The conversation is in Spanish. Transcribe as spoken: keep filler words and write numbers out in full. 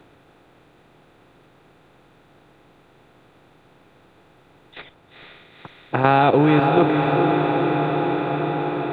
Ah, uy, eso es lo que...